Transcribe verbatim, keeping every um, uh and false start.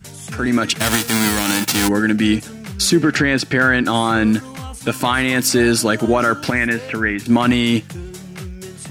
pretty much everything we run into. We're going to be super transparent on the finances, like what our plan is to raise money,